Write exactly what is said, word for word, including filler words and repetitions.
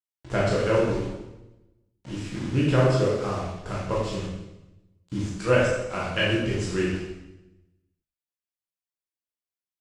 that your elbow. If you reach out your arm, can touch him, his dress and anything's ready.